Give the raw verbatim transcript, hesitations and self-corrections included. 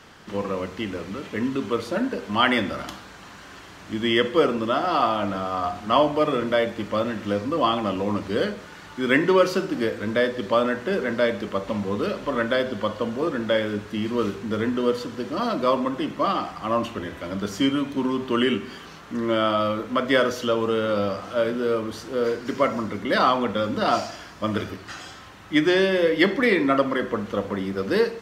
போடுற வட்டியிலேருந்து ரெண்டு பர்சன்ட் மானியம் தராங்க. இது எப்போ இருந்துன்னா நவம்பர் ரெண்டாயிரத்தி பதினெட்டுலேருந்து வாங்கின லோனுக்கு இது ரெண்டு வருஷத்துக்கு ரெண்டாயிரத்தி பதினெட்டு ரெண்டாயிரத்தி பத்தொம்போது அப்புறம் ரெண்டாயிரத்தி பத்தொம்போது ரெண்டாயிரத்தி இருபது இந்த ரெண்டு வருஷத்துக்கும் கவர்மெண்ட்டு இப்போ அனௌன்ஸ் பண்ணியிருக்காங்க. இந்த சிறு குறு தொழில் மத்திய அரசில் ஒரு இது டிபார்ட்மெண்ட் இருக்கு இல்லையா, அவங்ககிட்ட வந்து வந்திருக்கு. இது எப்படி நடைமுறைப்படுத்தப்படுகிறது,